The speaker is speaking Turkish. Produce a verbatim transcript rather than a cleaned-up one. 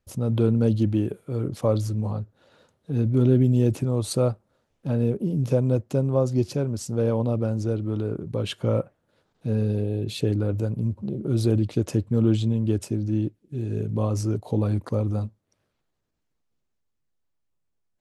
dönme gibi e, farz-ı muhal. E, Böyle bir niyetin olsa yani internetten vazgeçer misin veya ona benzer böyle başka e, şeylerden in- özellikle teknolojinin getirdiği e, bazı kolaylıklardan?